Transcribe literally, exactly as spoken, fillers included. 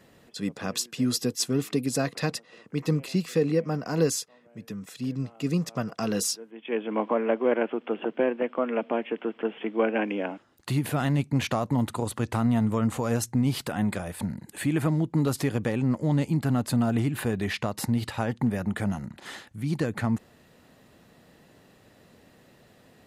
So wie Papst Pius der Zwölfte gesagt hat, mit dem Krieg verliert man alles, mit dem Frieden gewinnt man alles. Die Vereinigten Staaten und Großbritannien wollen vorerst nicht eingreifen. Viele vermuten, dass die Rebellen ohne internationale Hilfe die Stadt nicht halten werden können. Wie der Kampf